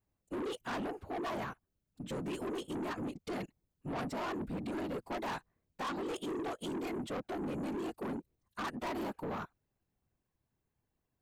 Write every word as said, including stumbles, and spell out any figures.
ᱩᱱᱤ ᱟᱞᱚᱢ ᱯᱷᱳᱱ ᱟᱭᱟ। ᱡᱩᱫᱤ ᱩᱱᱤ ᱤᱧᱟᱹᱜ ᱢᱤᱫᱴᱮᱱ ᱢᱚᱡᱟᱣᱟᱱ ᱵᱷᱤᱰᱤᱭᱳᱭ ᱨᱮᱠᱚᱨᱰᱟ, ᱛᱟᱦᱚᱞᱮ ᱤᱧ ᱫᱚ ᱤᱧᱨᱮᱱ ᱡᱚᱛᱚ ᱧᱮᱧᱮᱞᱤᱭᱟᱹ ᱠᱚᱧ ᱟᱫ ᱫᱟᱲᱮᱭᱟᱠᱚᱣᱟ।